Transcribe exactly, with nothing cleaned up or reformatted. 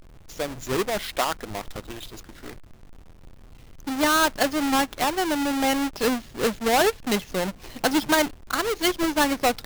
dann selber stark gemacht, hatte ich das Gefühl. Ja, also Mark Allen im Moment, es, es läuft nicht so. Also ich meine, an sich muss ich sagen, es läuft